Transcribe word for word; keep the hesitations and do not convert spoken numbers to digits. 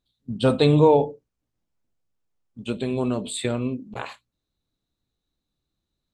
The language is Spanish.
Yo tengo, yo tengo una opción, bah,